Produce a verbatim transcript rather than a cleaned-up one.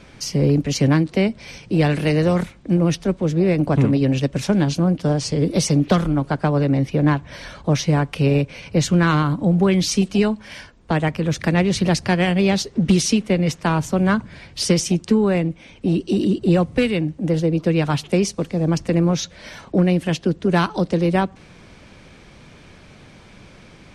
Es impresionante, y alrededor nuestro pues viven cuatro mm. millones de personas, ¿no? En todo ese, ese entorno que acabo de mencionar. O sea que es una, un buen sitio para que los canarios y las canarias visiten esta zona, se sitúen y, y, y operen desde Vitoria-Gasteiz, porque además tenemos una infraestructura hotelera